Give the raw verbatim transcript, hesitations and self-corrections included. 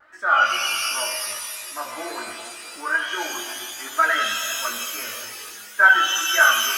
Pensate purtroppo, ma voi, coraggiosi e valenti quali siete, state studiando